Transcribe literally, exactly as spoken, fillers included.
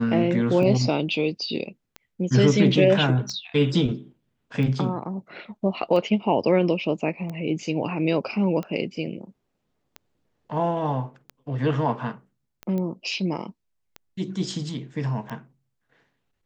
嗯，比哎，如说我也喜欢追剧。你最比如说最近追了什么剧？近看《黑镜》，《黑镜》啊啊，我好，我听好多人都说在看《黑镜》，我还没有看过《黑镜》呢。哦，我觉得很好看，嗯，是吗？第第七季非常好看。